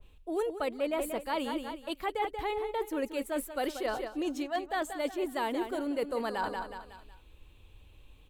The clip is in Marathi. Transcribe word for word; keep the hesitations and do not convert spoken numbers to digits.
ऊन पडलेल्या सकाळी एखाद्या थंड झुळकेचा स्पर्श मी जिवंत असल्याची जाणीव करून देतो मला.